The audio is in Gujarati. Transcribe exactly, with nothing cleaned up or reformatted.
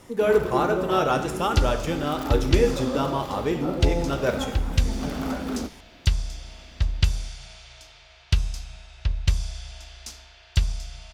ગઢ ભારતના રાજસ્થાન રાજ્યના અજમેર જિલ્લામાં આવેલું એક નગર છે.